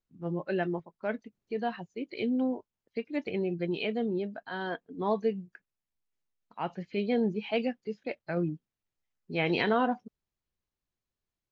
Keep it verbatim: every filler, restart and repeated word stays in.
بم- لما فكرت كده حسيت انه فكرة ان البني ادم يبقى ناضج عاطفيا دي حاجة بتفرق قوي. يعني انا اعرف